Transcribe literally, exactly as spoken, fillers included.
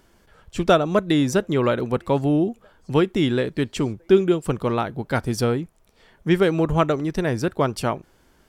Chúng ta đã mất đi rất nhiều loài động vật có vú, với tỷ lệ tuyệt chủng tương đương phần còn lại của cả thế giới. Vì vậy, một hoạt động như thế này rất quan trọng.